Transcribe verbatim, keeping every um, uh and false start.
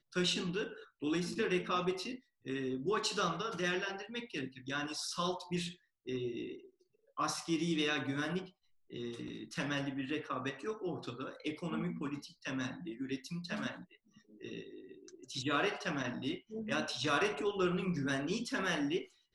taşındı. Dolayısıyla rekabeti e, bu açıdan da değerlendirmek gerekir. Yani salt bir e, askeri veya güvenlik e, temelli bir rekabet yok ortada. Ekonomi, politik temelli, üretim temelli, e, ticaret temelli veya ticaret yollarının güvenliği temelli